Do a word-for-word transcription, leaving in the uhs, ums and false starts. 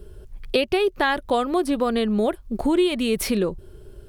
এটাই তাঁর কর্মজীবনের মোড় ঘুরিয়ে দিয়েছিল।